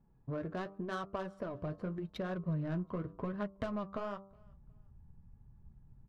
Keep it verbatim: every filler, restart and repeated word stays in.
वर्गात नापास जावपाचो विचार भयान कडकड हाडटा म्हाका.